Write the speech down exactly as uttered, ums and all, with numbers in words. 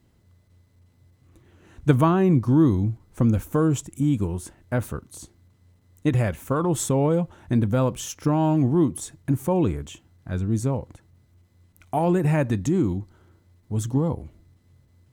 The vine grew from the first eagle's efforts. It had fertile soil and developed strong roots and foliage as a result. All it had to do was grow.